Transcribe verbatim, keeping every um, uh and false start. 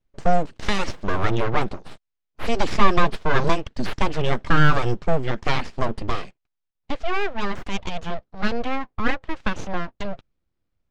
to cash flow on your rentals. See the show notes for a link to schedule your call and improve your cash flow today. If you're a real estate agent, lender, or professional, and